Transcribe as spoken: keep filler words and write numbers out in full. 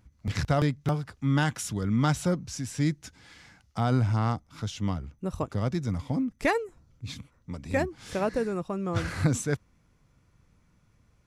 מכתב קלרק מקסוול, מסה בסיסית על החשמל. נכון. קראתי את זה נכון? כן. מדהים. כן, קראת את זה נכון מאוד.